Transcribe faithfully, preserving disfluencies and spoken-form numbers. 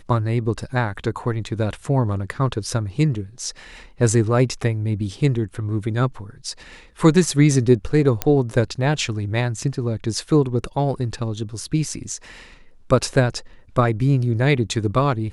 unable to act according to that form on account of some hindrance, as a light thing may be hindered from moving upwards. For this reason did Plato hold that naturally man's intellect is filled with all intelligible species, but that, by being united to the body,